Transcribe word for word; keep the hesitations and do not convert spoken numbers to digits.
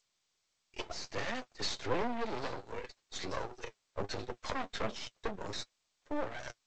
Instead, the string will lower it slowly until the point touches the boy's forehead.